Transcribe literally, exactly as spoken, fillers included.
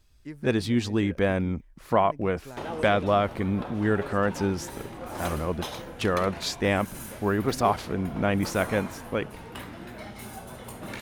that has usually been fraught with bad luck and weird occurrences. I don't know, the Gerard stamp where he was off in ninety seconds. Like,